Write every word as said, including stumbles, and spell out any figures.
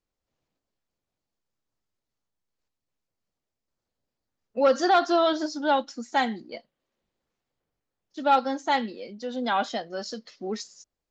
我知道最后是是不是要涂赛米？是不是要跟赛米？就是你要选择是涂